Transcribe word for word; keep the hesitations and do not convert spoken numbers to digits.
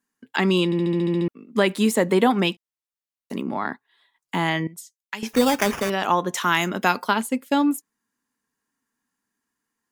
I mean, like you said, they don't make anymore. And I feel like I say that all the time about classic films.